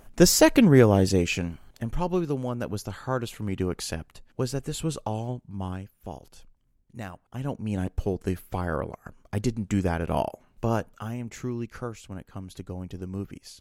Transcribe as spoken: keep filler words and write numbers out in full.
The second realization, and probably the one that was the hardest for me to accept, was that this was all my fault. Now, I don't mean I pulled the fire alarm. I didn't do that at all. But I am truly cursed when it comes to going to the movies.